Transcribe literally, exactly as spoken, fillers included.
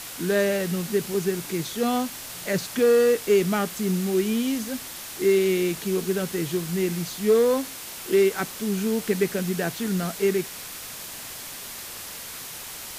Le, nous avons posé la question, est-ce que et Martine Moïse, et, qui représentait Jovenel Lissio, et a toujours Québec candidature dans l'élection